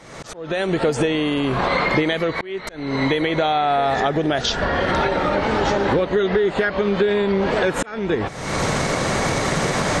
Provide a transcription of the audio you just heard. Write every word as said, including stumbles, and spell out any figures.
For them, because they they never quit and they made a, a good match. What will be happened in at Sunday?